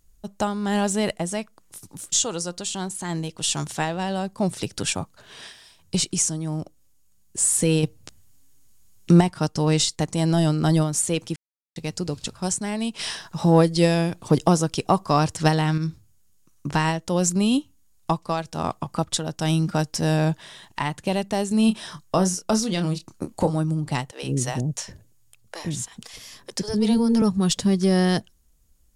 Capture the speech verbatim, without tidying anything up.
mert azért ezek sorozatosan, szándékosan felvállal konfliktusok. És iszonyú szép, megható, és tehát ilyen nagyon-nagyon szép kifejezéseket tudok csak használni, hogy, hogy az, aki akart velem változni, akart a, a kapcsolatainkat ö, átkeretezni, az, az ugyanúgy komoly munkát végzett. Persze. Tudod, mire gondolok most, hogy